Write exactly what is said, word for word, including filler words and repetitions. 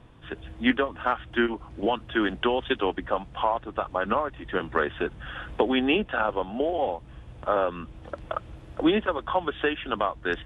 You don't have to want to endorse it or become part of that minority to embrace it. But we need to have a more, um, we need to have a conversation about this